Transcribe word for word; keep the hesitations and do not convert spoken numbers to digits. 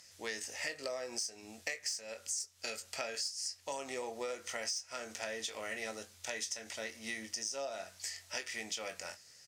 with headlines and excerpts of posts on your WordPress homepage or any other page template you desire. Hope you enjoyed that.